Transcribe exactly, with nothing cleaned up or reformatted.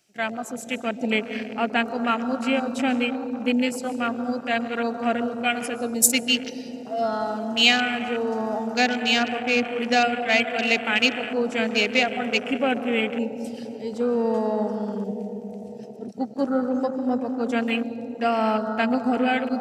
drama सृष्टि करथिले आ तांको मामू जी अछंदी दिनेश रो मामू तांकर घर लोकान सहित मिसिकी निया जो अंगार निया पके पुड़ीदा ट्राए करले पानी पकाउछंती एबे आपण देखि पारथिबे एठी ए जो कुकुर रूम फुम पकाउछंती तांको घर आड़